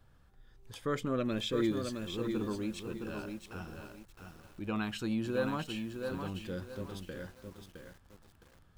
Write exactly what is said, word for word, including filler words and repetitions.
This first note I'm going to show you is a little bit of a reach, but uh, uh, we don't actually use it that much, so don't, uh, don't despair. Don't despair.